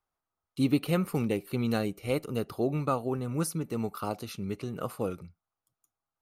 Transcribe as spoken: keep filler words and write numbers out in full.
Die Bekämpfung der Kriminalität und der Drogenbarone muss mit demokratischen Mitteln erfolgen.